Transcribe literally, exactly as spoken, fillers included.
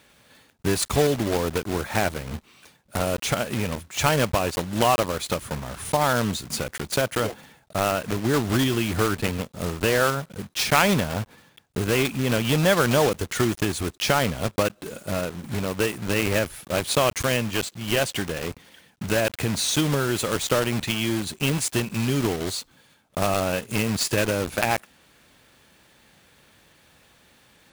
this Cold War that we're having, uh, chi- you know, China buys a lot of our stuff from our farms, et cetera, et cetera, uh, that we're really hurting uh, there. China, they, you know, you never know what the truth is with China, but, uh, you know, they, they have, I saw a trend just yesterday that consumers are starting to use instant noodles uh, instead of act.